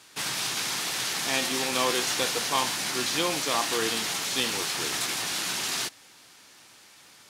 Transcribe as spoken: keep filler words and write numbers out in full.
and you will notice that the pump resumes operating seamlessly.